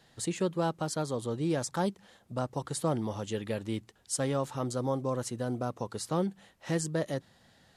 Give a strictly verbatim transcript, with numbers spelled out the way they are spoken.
شد و پس از آزادی از قید به پاکستان مهاجر گردید. سیاف همزمان با رسیدن به پاکستان حزب